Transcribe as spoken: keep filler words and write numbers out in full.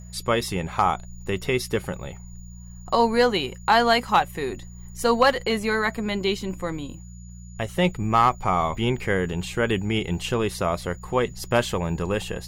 Spicy and hot. They taste differently. Oh, really? I like hot food. So what is your recommendation for me? I think ma pao, bean curd, and shredded meat in chili sauce are quite special and delicious.